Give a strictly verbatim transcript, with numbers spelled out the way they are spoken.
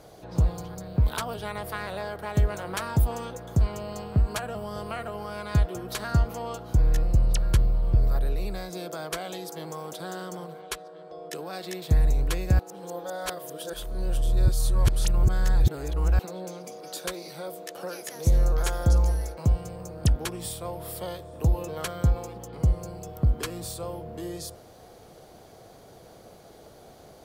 I was trying to find love, probably run a mile for it. Mm, murder one, murder one, I do time for it. Mm, got the lean as if I barely spend more time on it. The watch is shining, bleak. I know that for such news, just so I'm so mad. So you know what I mean? Take half a perk, then ride on it. Mm, booty so fat, do a line on it. Mm, bitch so bitch.